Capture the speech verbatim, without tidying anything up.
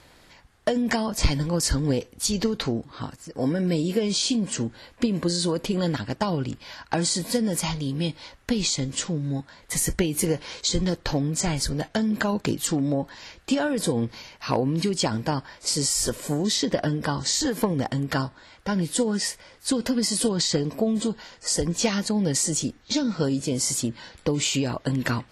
恩高才能够成为基督徒。好，我们每一个人信主，并不是说听了哪个道理，而是真的在里面被神触摸，这是被这个神的同在，神的恩高给触摸。第二种，好，我们就讲到是服侍的恩高，侍奉的恩高。当你做做，特别是做神工作、神家中的事情，任何一件事情都需要恩高。